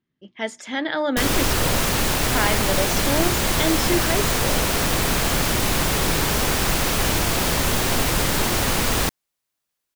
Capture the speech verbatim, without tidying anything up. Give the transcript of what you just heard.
Has ten elementary schools, five middle schools, and two high schools.